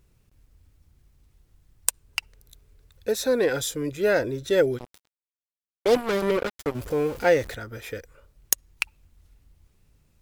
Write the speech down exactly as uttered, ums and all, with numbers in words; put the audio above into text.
Esane asomdwe a ne gye wo Mema no afampon ayekra behwe